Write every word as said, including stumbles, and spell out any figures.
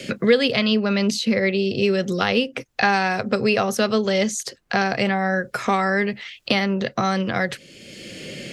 really any women's charity you would like. Uh, but we also have a list uh, in our card and on our